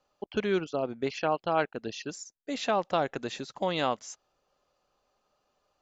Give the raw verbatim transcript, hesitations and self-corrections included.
Oturuyoruz abi beş altı arkadaşız. beş altı arkadaşız Konyaaltı